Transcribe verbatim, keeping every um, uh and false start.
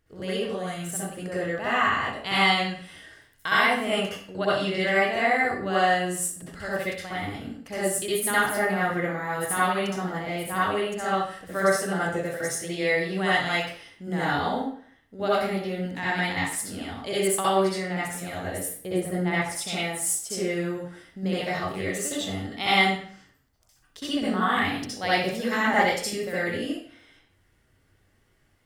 labeling something good or bad. And I think what you did right there was the perfect planning, because it's not starting over tomorrow. It's not waiting till Monday. It's not waiting till the first of the month or the first of the year. You went like, no, what can I do at my next meal? It is always your next meal that is, is the next chance to make a healthier decision. And keep in mind, like if you had that at two thirty,